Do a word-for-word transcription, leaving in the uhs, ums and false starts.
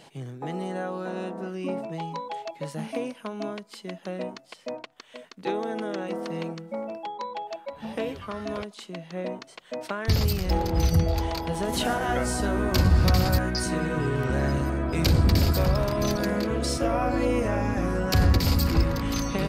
In a minute I would believe me, cause I hate how much it hurts doing the right thing. I hate how much it hurts finding the end, cause I tried so hard to let you go, and I'm sorry I